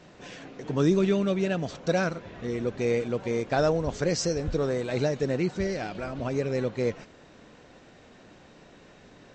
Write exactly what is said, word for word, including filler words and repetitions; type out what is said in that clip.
Como digo yo, uno viene a mostrar eh, lo que, lo que cada uno ofrece dentro de la isla de Tenerife. Hablábamos ayer de lo que